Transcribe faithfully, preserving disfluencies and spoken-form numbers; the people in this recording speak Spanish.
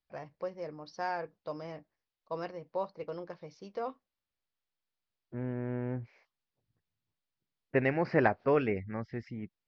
para después de almorzar, comer, comer de postre con un cafecito. Mm, tenemos el atole, no sé si